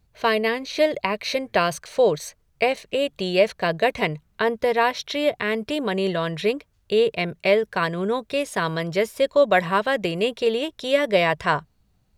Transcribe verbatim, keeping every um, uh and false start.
Financial action task force F A T F का गठन अंतर्राष्ट्रीय anti money laundering A M L कानूनों के सामंजस्य को बढ़ावा देने के लिए किया गया था।